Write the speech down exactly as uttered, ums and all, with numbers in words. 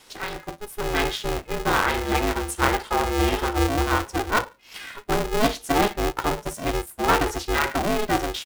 Menschen über einen längeren Zeitraum, mehrere Monate ab. Und nicht selten kommt es eben vor, dass ich merke, oh, da sind